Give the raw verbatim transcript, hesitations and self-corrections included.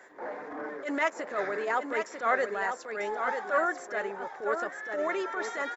In Mexico, where the outbreak started last spring, a third study reports a forty percent